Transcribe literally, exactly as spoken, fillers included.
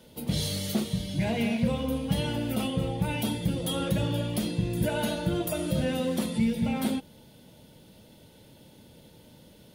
Ngày không em lòng anh tựa đông, giờ cứ băng rêu chiều tan.